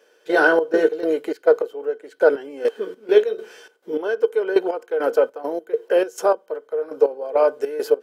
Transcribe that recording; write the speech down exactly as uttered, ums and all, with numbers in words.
यहाँ वो देख लेंगे किसका कसूर है किसका नहीं है। लेकिन मैं तो केवल एक बात कहना चाहता हूँ कि ऐसा प्रकरण दोबारा देश और